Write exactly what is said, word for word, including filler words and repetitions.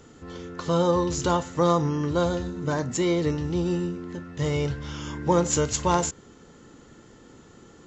Closed off from love, I didn't need the pain. Once or twice